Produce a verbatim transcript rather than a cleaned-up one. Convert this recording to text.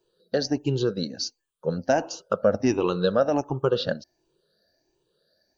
és de quinze dies, comptats a partir de l'endemà de la compareixença.